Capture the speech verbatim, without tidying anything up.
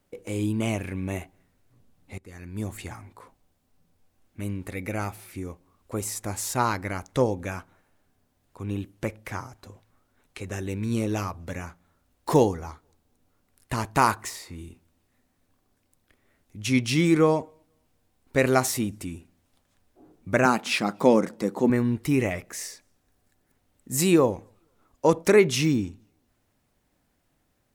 è inerme ed è al mio fianco, mentre graffio questa sagra toga con il peccato che dalle mie labbra cola. Tataxi. Gigiro per la City, braccia corte come un T-Rex. Zio, ho tre G.